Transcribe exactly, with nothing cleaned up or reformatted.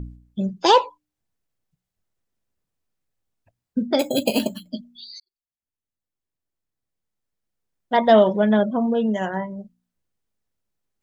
Mình test. Bắt đầu bắt đầu thông minh rồi.